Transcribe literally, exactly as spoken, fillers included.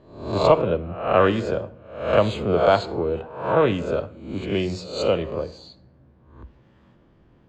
Toponym Arita comes from the Basque word Arita, which means stony place.